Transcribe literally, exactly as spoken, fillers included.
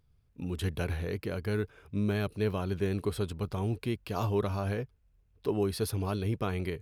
مجھے ڈر ہے کہ اگر میں اپنے والدین کو سچ بتاؤں کہ کیا ہو رہا ہے تو وہ اسے سنبھال نہیں پائیں گے۔